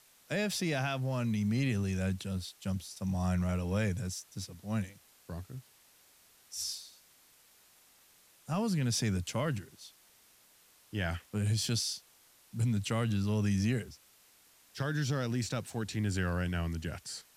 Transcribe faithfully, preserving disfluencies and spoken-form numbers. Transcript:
A F C, I have one immediately that just jumps to mind right away. That's disappointing. Broncos? I was going to say the Chargers. Yeah. But it's just been the Chargers all these years. Chargers are at least up fourteen to zero right now on the Jets.